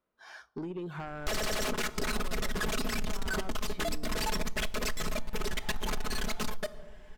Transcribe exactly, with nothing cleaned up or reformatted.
leaving her job to